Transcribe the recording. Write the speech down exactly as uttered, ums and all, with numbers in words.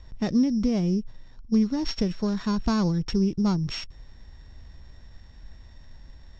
At midday, we rested for a half hour to eat lunch.